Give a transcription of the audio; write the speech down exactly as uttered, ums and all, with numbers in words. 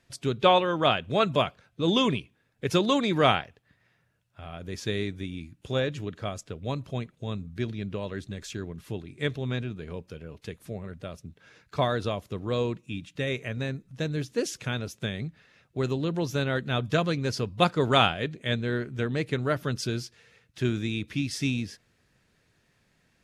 Let's do a dollar a ride, one buck. The loony. It's a loony ride. Uh, they say the pledge would cost one point one billion dollars next year when fully implemented. They hope that it'll take four hundred thousand cars off the road each day. And then, then there's this kind of thing where the Liberals then are now dubbing this a buck a ride, and they're they're making references to the P C's